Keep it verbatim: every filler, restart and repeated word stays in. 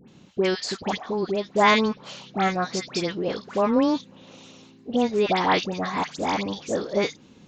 really super cool with them, and also to the real for me. You can see that I do not have that, so it